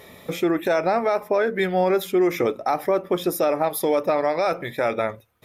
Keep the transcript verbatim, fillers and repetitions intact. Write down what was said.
شروع کردم وقفه‌های بی‌مورد شروع شد. افراد پشت سر هم صحبتم را قطع می‌کردند.